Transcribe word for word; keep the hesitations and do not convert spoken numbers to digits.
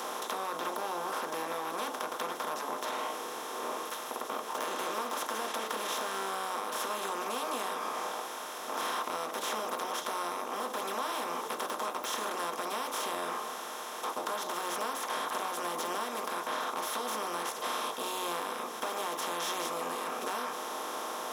то другого выхода иного нет, как только развод. Могу сказать только лишь свое мнение. Почему? Потому что мы понимаем, это такое обширное понятие, у каждого из нас разная динамика, осознанность и понятия жизненные, да?